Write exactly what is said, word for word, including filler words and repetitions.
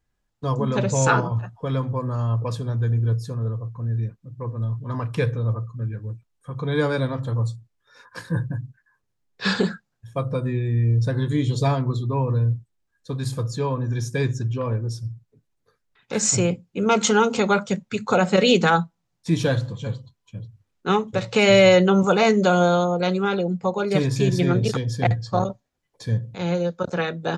No, quello è un po', Interessante. quello è un po' una, quasi una denigrazione della falconeria, è proprio una, una macchietta della falconeria quella. Falconeria vera è un'altra cosa. È fatta di sacrificio, sangue, sudore, soddisfazioni, tristezze, gioie. Questo. Eh sì, immagino anche qualche piccola ferita, Sì, certo, certo, certo, no? certo, sì, sì. Perché non volendo l'animale un po' con gli Sì, sì, artigli, non sì, dico sì, sì, sì, ecco, sì. eh, potrebbe.